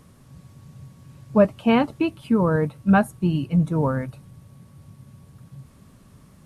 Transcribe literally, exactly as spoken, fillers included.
What can't be cured must be endured.